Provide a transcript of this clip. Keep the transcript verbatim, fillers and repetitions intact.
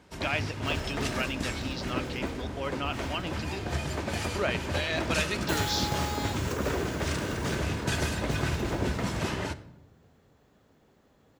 Guys that might do the running that he's not capable or not wanting to do. Right, uh, but I think there's...